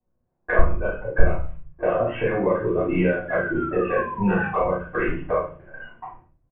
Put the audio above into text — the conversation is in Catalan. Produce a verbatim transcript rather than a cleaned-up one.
Canberra té a la seua rodalia existeixen unes coves prehistòriques.